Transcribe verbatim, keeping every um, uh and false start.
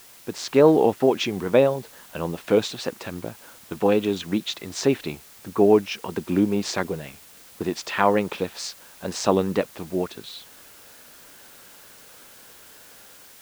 But skill or fortune prevailed, and on the first of September the voyagers reached in safety the gorge of the gloomy Saguenay, with its towering cliffs and sullen depth of waters.